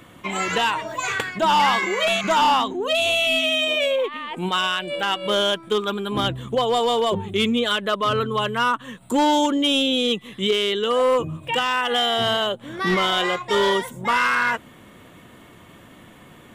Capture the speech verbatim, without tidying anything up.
Muda. Dong. Dong. Wih. Mantap betul teman-teman. Wow, wow, wow, wow. Ini ada balon warna kuning, yellow color, meletus bat.